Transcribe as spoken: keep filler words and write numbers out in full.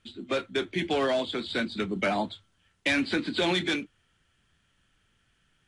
but that people are also sensitive about. And since it's only been